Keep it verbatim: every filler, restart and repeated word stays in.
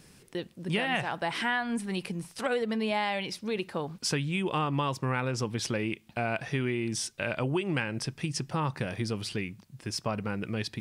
the, the yeah. guns out of their hands, and then you can throw them in the air, and it's really cool. So you are Miles Morales, obviously, uh, who is uh, a wingman to Peter Parker, who's obviously the Spider-Man that most people